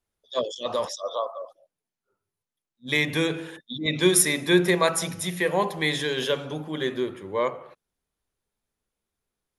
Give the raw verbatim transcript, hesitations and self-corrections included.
Non, j'adore ça, j'adore. Les deux, les deux, c'est deux thématiques différentes, mais je- j'aime beaucoup les deux, tu vois.